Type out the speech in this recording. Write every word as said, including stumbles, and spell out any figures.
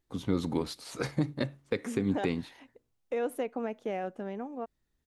com os meus gostos. Se é que você me entende. Eu sei como é que é, eu também não gosto.